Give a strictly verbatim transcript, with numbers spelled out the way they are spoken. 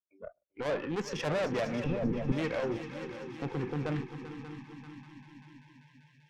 اللي هو لسه شباب يعني مش كبير قوي. ممكن يكون ده